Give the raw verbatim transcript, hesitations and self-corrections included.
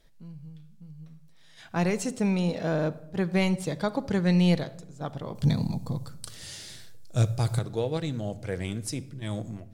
Mm-hmm. A recite mi, prevencija, kako prevenirati zapravo pneumokok? Pa kad govorimo o prevenciji pneumokok,